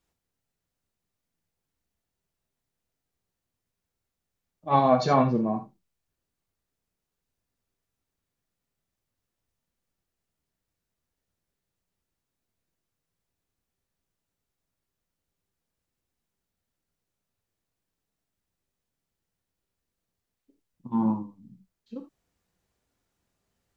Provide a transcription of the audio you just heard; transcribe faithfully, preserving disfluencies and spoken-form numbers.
啊，这样子吗？嗯，